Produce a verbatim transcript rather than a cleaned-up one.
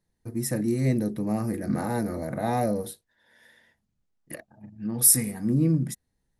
Los vi saliendo, tomados de la mano, agarrados. Ya, no sé, a mí.